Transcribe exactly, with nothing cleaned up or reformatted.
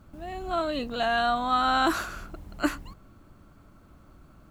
ไม่เอาอีกแล้วอ่ะ